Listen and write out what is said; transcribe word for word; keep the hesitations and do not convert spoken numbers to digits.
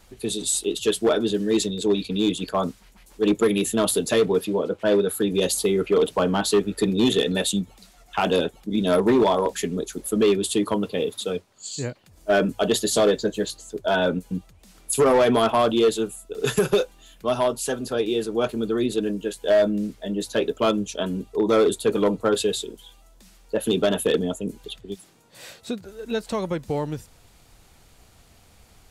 because it's it's just whatever's in reason is all you can use. You can't really bring anything else to the table. If you wanted to play with a three V S T or if you wanted to buy Massive, you couldn't use it unless you had a you know a rewire option, which for me was too complicated. So yeah, um, I just decided to just um, throw away my hard years of my hard seven to eight years of working with the Reason and just um, and just take the plunge. And although it was, took a long process, it was definitely benefited me. I think it's pretty. So th let's talk about Bournemouth.